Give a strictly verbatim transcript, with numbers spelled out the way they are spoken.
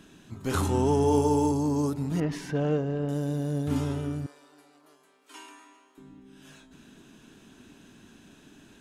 به خود مثل